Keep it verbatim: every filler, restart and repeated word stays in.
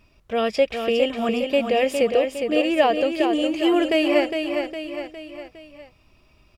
Project fail होने के डर से तो मेरी रातों की नींद ही उड़ गई है।